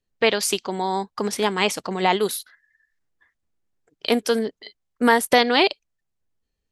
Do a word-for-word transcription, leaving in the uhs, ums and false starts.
pero sí como, ¿cómo se llama eso? Como la luz. Entonces, más tenue,